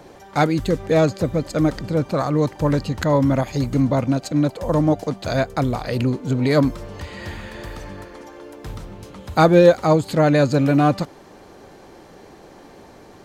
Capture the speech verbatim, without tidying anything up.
ኣብ ኢትዮጵያ ዝተፈጸመ ቅትረት ዓልወት ፖለቲካዊ መራሒ ግንባር ናጽነት ኦሮሞ ቁጥዐ ኣላዒሉ ዝብልዮም ኣብ ኣውስትራልያ ዘለና